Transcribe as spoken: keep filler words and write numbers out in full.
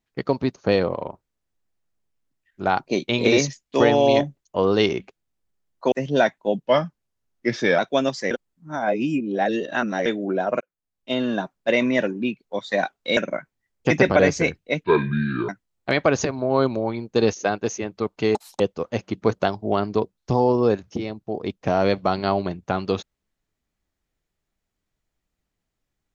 ¿Qué compite feo? La Ok, English Premier esto League. es la copa que se da cuando se ahí la lana regular en la Premier League, o sea, R. ¿Qué ¿Qué te te parece? parece esta liga? A mí me parece muy, muy interesante. Siento que estos equipos están jugando todo el tiempo y cada vez van aumentando